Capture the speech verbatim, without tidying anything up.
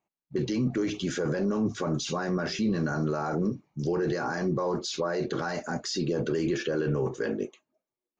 Bedingt durch die Verwendung von zwei Maschinenanlagen wurde der Einbau zwei dreiachsiger Drehgestelle notwendig.